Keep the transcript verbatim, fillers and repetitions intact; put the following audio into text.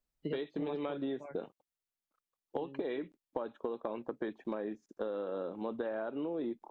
Tapete minimalista. Ok, pode colocar um tapete mais uh, moderno e